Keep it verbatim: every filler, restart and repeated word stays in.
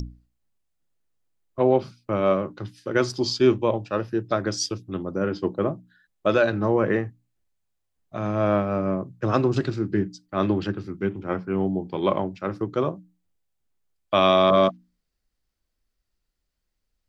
هو في كان في اجازه الصيف بقى ومش عارف ايه بتاع اجازه الصيف من المدارس وكده. بدا ان هو ايه، آه كان عنده مشاكل في البيت، كان عنده مشاكل في البيت ومش عارف ايه، امه مطلقه ومش عارف ايه وكده. ف